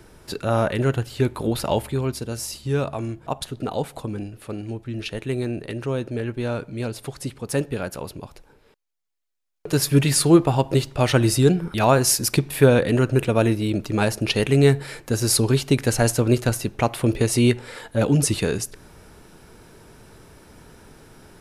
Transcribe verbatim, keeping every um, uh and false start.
Äh, Android hat hier groß aufgeholt, sodass hier am absoluten Aufkommen von mobilen Schädlingen Android-Malware mehr als fünfzig Prozent bereits ausmacht. Das würde ich so überhaupt nicht pauschalisieren. Ja, es, es gibt für Android mittlerweile die, die meisten Schädlinge, das ist so richtig, das heißt aber nicht, dass die Plattform per se äh, unsicher ist.